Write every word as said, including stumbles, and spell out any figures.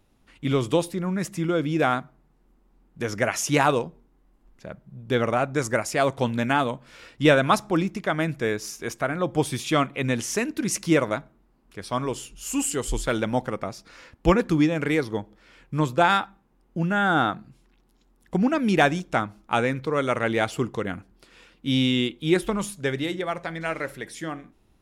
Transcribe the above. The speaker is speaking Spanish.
y los dos tienen un estilo de vida desgraciado, o sea, de verdad desgraciado, condenado, y además políticamente es estar en la oposición en el centro izquierda, que son los sucios socialdemócratas, pone tu vida en riesgo, nos da una, como una miradita adentro de la realidad surcoreana. Y, y esto nos debería llevar también a la reflexión